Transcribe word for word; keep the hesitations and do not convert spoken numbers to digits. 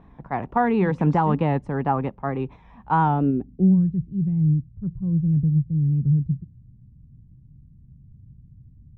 Democratic Party or some delegates or a delegate party, um, or just even proposing a business in your neighborhood to be